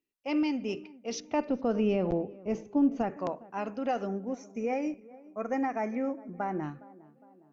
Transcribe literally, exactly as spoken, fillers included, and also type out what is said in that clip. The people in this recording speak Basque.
Hemendik eskatuko diegu hezkuntzako arduradun guztiei ordenagailu bana.